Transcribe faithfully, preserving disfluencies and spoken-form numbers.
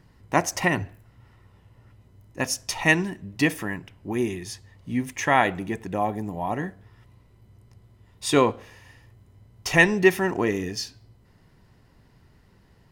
That's ten. That's ten different ways you've tried to get the dog in the water. So ten different ways